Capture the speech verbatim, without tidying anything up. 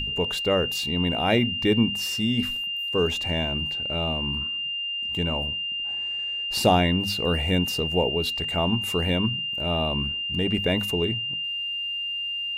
the book starts. I mean, I didn't see firsthand, um, you know, signs or hints of what was to come for him. Um, maybe thankfully.